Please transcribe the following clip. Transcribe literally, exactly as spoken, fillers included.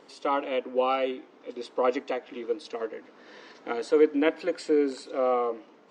start at why this project actually even started. Uh, so with Netflix's uh,